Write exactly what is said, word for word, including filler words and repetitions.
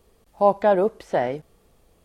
hakar upp sig